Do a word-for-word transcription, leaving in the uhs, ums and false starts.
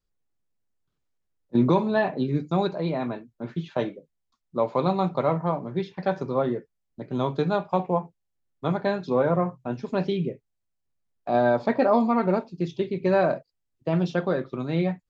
الجملة اللي بتموت أي أمل، مفيش فايدة. لو فضلنا نكررها مفيش حاجة هتتغير، لكن لو ابتدينا بخطوة مهما كانت صغيرة هنشوف نتيجة. آه، فاكر أول مرة جربت تشتكي كده، تعمل شكوى إلكترونية